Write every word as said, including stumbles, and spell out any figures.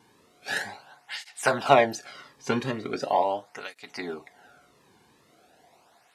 sometimes, sometimes it was all that I could do.